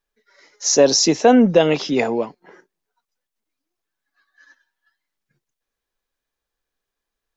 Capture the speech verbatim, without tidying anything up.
Sers-it anda i k-yehwa.